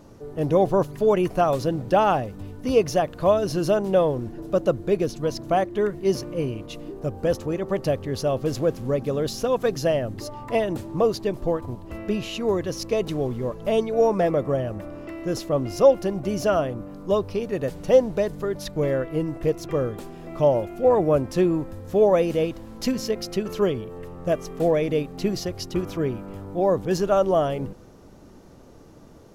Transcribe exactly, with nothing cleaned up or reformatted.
and over forty thousand die. The exact cause is unknown, but the biggest risk factor is age. The best way to protect yourself is with regular self-exams. And most important, be sure to schedule your annual mammogram. This from Zoltan Design, located at ten Bedford Square in Pittsburgh. Call four one two, four eight eight, two six two three. That's four eight eight, two six two three. Or visit online